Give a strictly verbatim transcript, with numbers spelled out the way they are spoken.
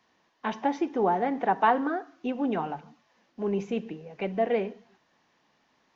Està situada entre Palma i Bunyola, municipi, aquest darrer,